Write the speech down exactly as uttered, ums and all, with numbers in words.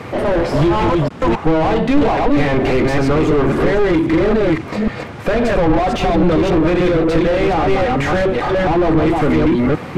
You, well, I do like pancakes, and those are very good. Thanks for watching the little video today on my trip on the way from